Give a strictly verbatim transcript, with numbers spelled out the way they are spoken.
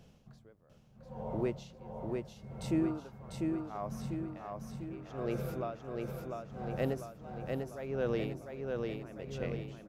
which which to to house to house occasionally flood, flood, and is and is regularly regularly climate change.